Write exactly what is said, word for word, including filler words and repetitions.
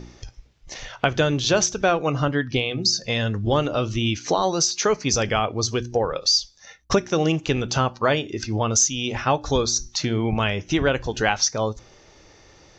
I've done just about one hundred games, and one of the flawless trophies I got was with Boros. Click the link in the top right if you want to see how close to my theoretical draft skeleton